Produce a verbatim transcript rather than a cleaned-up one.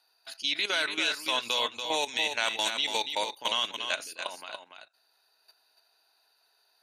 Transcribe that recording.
سختگیری بر روی استانداردها و مهربانی با کارکنان به دست آمد.